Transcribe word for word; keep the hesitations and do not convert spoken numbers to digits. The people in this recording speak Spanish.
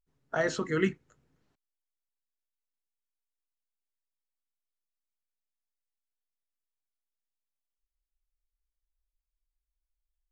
a eso que olí.